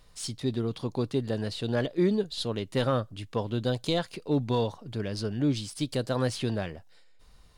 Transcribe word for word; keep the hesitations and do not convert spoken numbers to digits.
Situé de l'autre côté de la Nationale un, sur les terrains du port de Dunkerque, au bord de la zone logistique internationale.